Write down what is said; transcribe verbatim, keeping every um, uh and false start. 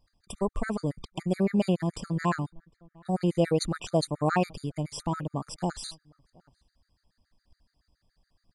so prevalent, and they remain until now, only there is much less variety than is found amongst us.